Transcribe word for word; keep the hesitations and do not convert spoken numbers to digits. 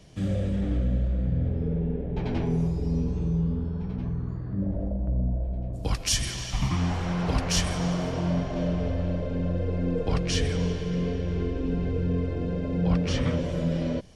Oči, oči, oči.